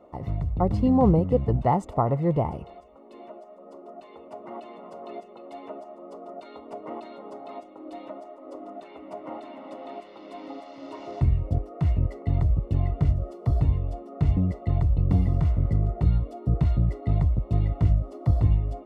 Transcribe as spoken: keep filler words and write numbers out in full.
Our team will make it the best part of your day.